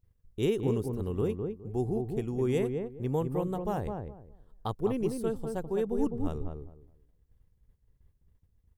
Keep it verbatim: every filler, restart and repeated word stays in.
এই অনুষ্ঠানলৈ বহু খেলুৱৈয়ে নিমন্ত্ৰণ নাপায়। আপুনি নিশ্চয় সঁচাকৈয়ে বহুত ভাল।